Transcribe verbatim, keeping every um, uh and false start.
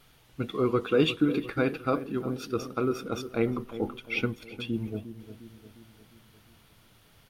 Mit eurer Gleichgültigkeit habt ihr uns das alles erst eingebrockt, schimpft Timo.